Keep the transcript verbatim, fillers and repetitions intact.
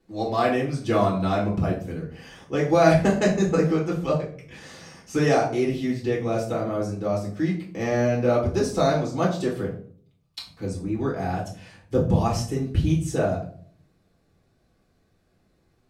well, my name is John and I'm a pipe fitter. Like, what? Like, what the fuck? So yeah, ate a huge dick last time I was in Dawson Creek, and uh, but this time was much different because we were at the Boston Pizza.